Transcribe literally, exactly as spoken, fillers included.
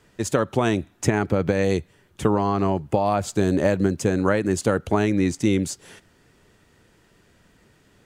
They start playing Tampa Bay, Toronto, Boston, Edmonton, right? And they start playing these teams.